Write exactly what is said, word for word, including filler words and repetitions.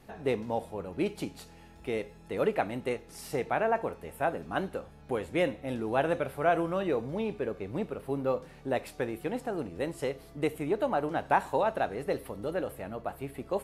de Mohorovičić, que teóricamente separa la corteza del manto. Pues bien, en lugar de perforar un hoyo muy pero que muy profundo, la expedición estadounidense decidió tomar un atajo a través del fondo del Océano Pacífico,